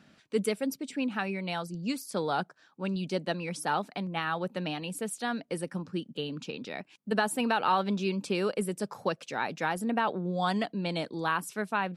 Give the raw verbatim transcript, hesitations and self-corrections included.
The difference between how your nails used to look when you did them yourself and now with the Mani system is a complete game changer. The best thing about Olive and June too is it's a quick dry. Dries in about one minute, lasts for five